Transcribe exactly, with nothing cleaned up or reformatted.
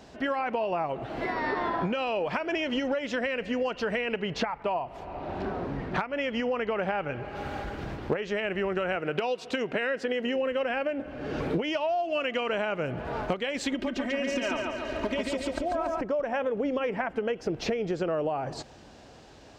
Your eyeball out. Yeah. No. How many of you raise your hand if you want your hand to be chopped off? How many of you want to go to heaven? Raise your hand if you want to go to heaven. Adults too. Parents, any of you want to go to heaven? We all want to go to heaven. Okay, so you can put your hands down. Okay, so for us to go to heaven, we might have to make some changes in our lives.